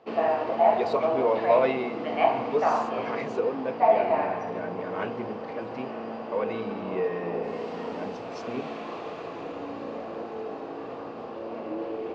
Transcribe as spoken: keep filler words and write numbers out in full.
يا صاحبي والله بُص، أنا عايز أقول لك يعني يعني أنا عندي بنت خالتي حوالي يعني ست سنين